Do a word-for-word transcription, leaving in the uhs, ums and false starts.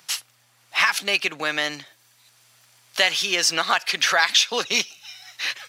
half-naked women that he is not contractually